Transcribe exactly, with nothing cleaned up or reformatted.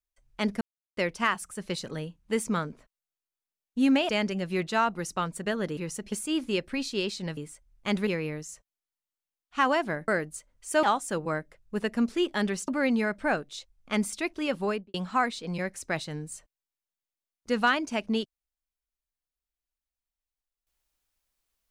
and complete their tasks efficiently this month. You may understanding of your job responsibility receive the appreciation of these and superiors. However, words so also work with a complete understanding in your approach and strictly avoid being harsh in your expressions. Divine technique.